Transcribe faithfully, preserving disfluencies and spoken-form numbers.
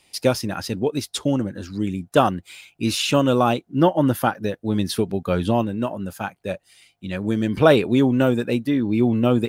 discussing it, I said what this tournament has really done is shone a light not on the fact that women's football goes on and not on the fact that, you know, women play it. We all know that they do. We all know the